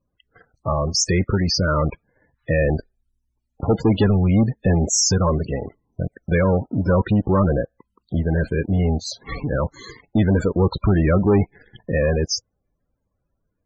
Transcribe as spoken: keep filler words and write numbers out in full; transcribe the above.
um, stay pretty sound, and hopefully get a lead and sit on the game. Like they'll they'll keep running it, even if it means, you know, even if it looks pretty ugly and it's